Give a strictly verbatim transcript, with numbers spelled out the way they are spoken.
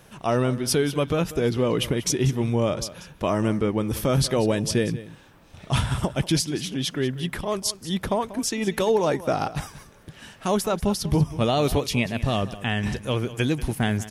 I remember, so it was my birthday as well, which makes it even worse. But I remember when the first goal went in, I just literally screamed, "You can't, you can't concede a goal like that. How is that possible?" Well, I was watching it in a pub, and oh, the Liverpool fans